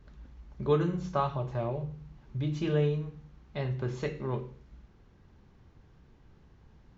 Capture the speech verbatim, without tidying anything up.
Golden Star Hotel Beatty Lane and Pesek Road